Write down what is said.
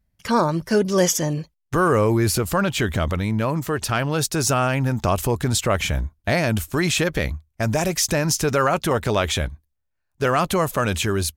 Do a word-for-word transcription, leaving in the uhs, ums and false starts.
Com code LISTEN. Burrow is a furniture company known for timeless design and thoughtful construction, and free shipping, and that extends to their outdoor collection. Their outdoor furniture is